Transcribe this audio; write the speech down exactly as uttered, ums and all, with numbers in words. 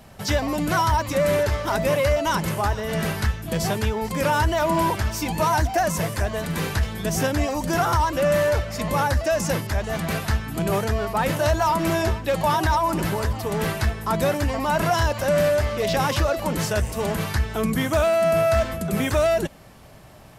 ጀምናቴ ሀገሬን አትባለ ለሰሚው ግራነው ሲባል ተሰቀለ ለሰሚው ግራነው ሲባል ተሰቀለ መኖርም ባይጠላም ደቋናውን ሞልቶ አገሩን መረጠ የሻሽ ወርቁን ሰጥቶ እምቢበል እምቢበል